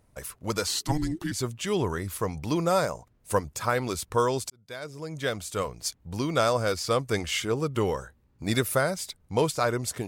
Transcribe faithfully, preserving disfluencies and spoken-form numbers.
with a stunning piece of jewelry from Blue Nile. From timeless pearls to dazzling gemstones, Blue Nile has something she'll adore. Need it fast? Most items can